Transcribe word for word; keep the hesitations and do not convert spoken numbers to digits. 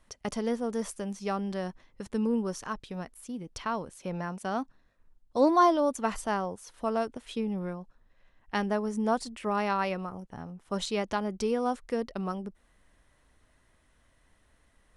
At a little distance yonder, if the moon was up, you might see the towers here, ma'amselle. All my lord's vassals followed the funeral, and there was not a dry eye among them, for she had done a deal of good among the